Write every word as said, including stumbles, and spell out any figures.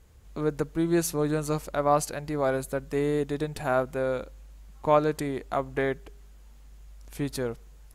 with the previous versions of Avast antivirus that they didn't have the quality update feature.